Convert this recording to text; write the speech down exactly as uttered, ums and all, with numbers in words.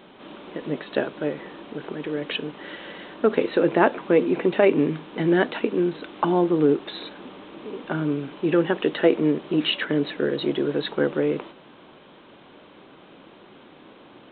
get mixed up by, with my direction. Okay, so at that point you can tighten, and that tightens all the loops. Um, you don't have to tighten each transfer as you do with a square braid.